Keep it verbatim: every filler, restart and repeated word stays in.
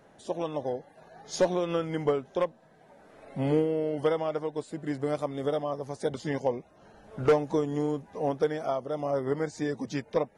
soxla na ko soxla na ndimbal trop mu vraiment defal ko surprise bi nga xam ni vraiment dafa sedd suñu xol donc ñu on tenait à vraiment remercier ko ci trop.